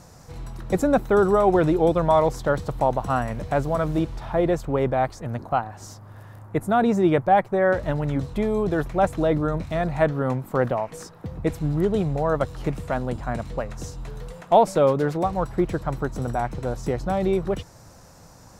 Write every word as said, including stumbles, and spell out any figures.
It's in the third row where the older model starts to fall behind, as one of the tightest waybacks in the class. It's not easy to get back there, and when you do, there's less legroom and headroom for adults. It's really more of a kid-friendly kind of place. Also, there's a lot more creature comforts in the back of the C X ninety, which